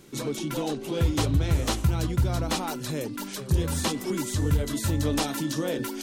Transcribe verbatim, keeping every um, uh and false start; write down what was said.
But you don't play your man. Now you got a hot head. Dips and creeps with every single naughty dread.